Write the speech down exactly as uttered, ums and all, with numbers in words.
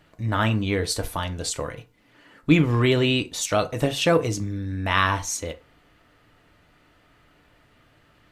nine years to find the story. We really struggle. The show is massive.